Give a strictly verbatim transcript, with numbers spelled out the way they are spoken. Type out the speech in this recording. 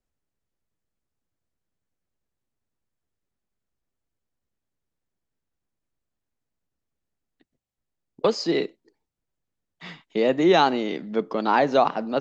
بص، هي دي يعني بتكون عايزة واحد